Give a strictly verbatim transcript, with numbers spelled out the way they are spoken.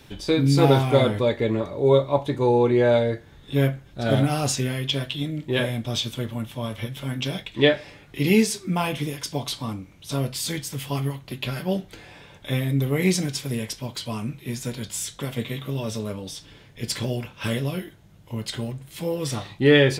It's, it's no. sort of got like an optical audio. Yeah, it's got uh, an R C A jack in, yeah. and plus your three point five headphone jack. Yeah. It is made for the Xbox One, so it suits the fibre optic cable. And the reason it's for the Xbox One is that it's graphic equalizer levels. It's called Halo, or it's called Forza. Yes,